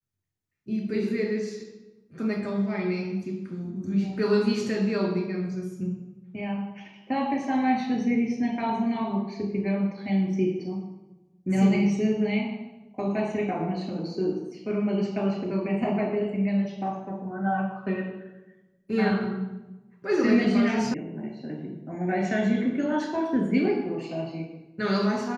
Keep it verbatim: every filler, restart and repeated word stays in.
E depois veres para onde é que ele vai, né? Tipo, vis- Yeah, pela vista dele, digamos assim. yeah. Estava a pensar mais fazer isso na casa nova, porque se eu tiver um terrenozito, ainda não tenho Sim. certeza, né? Qual vai ser a casa, mas se, se- se for uma das casas que eu estou a pensar, vai ter assim grande espaço para como andar a correr. Yeah. Um, Pois ele Estou a é capaz de imaginar achar. que ele vai achar giro. Ele não vai achar giro com aquilo às costas, eu é que vou achar giro. Não, ele vai achar